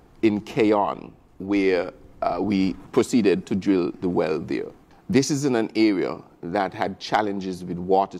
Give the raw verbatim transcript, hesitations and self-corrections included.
in Kayon, where uh, we proceeded to drill the well there. This is in an area that had challenges with water